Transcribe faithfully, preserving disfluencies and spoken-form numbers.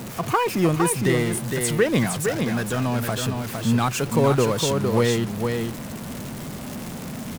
Apparently on this day, it's raining outside, and I don't know if I should not record or I should wait, wait.